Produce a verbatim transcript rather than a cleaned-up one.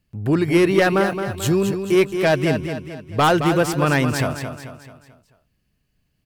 बुल्गेरियामा जुन एक का दिन बाल दिवस मनाइन्छ।